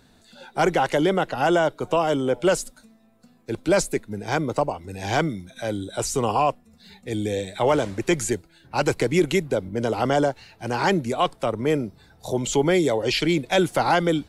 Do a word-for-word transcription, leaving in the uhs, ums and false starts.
ارجع اكلمك على قطاع البلاستيك. البلاستيك من اهم طبعا من اهم الصناعات اللي اولا بتجذب عدد كبير جدا من العماله. انا عندي اكتر من خمسمائة وعشرين الف عامل